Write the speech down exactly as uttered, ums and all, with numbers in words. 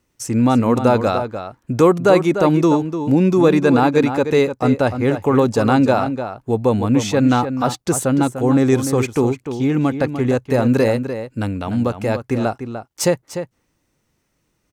Cinema ನೋಡ್ದಾಗ ದೊಡ್ದಾಗಿ ತಮ್ದು ಮುಂದುವರಿದ ನಾಗರಿಕತೆ ಅಂತ ಹೇಳ್ಕೊಳ್ಳೋ ಜನಾಂಗ ಒಬ್ಬ ಮನುಷ್ಯನ್ನ ಅಷ್ಟ್ ಸಣ್ಣ ಕೋಣೆಲಿರ್ಸೋಷ್ಟು ಕೀಳ್ಮಟ್ಟಕ್ಕಿಳಿಯತ್ತೆ ಅಂದ್ರೆ ನಂಗ್ ನಂಬಕ್ಕೆ ಆಗ್ತಿಲ್ಲ. ಛೆ!